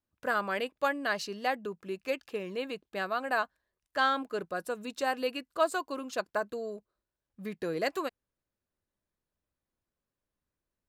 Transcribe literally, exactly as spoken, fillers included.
प्रामाणीकपण नाशिल्ल्या डुप्लिकेट खेळणीं विकप्यांवांगडा काम करपाचो विचार लेगीत कसो करूंक शकता तूं? विटयलें तुवें.